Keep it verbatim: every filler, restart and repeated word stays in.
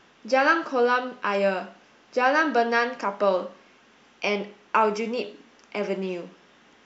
Jalan Kolam Ayer Jalan Benaan Kapal and Aljunied Avenue